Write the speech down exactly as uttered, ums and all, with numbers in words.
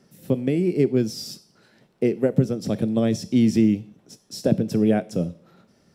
For me, it was, it represents like a nice, easy step into Reactor.